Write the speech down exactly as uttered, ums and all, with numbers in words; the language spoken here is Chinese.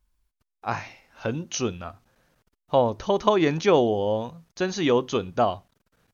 哎，很准啊！哦，偷偷研究我，真是有准到。